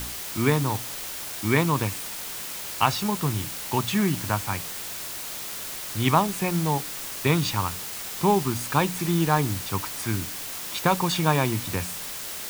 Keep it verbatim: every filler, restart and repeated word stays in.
上野、上野です。足元にご注意ください。にばん線の電車は東武スカイツリーライン直通北越谷行きです。